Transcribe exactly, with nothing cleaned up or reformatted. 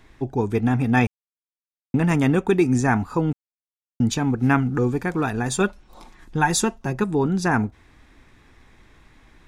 của Việt Nam hiện nay. Ngân hàng Nhà nước quyết định giảm không phần trăm một năm đối với các loại lãi suất. Lãi suất tái cấp vốn giảm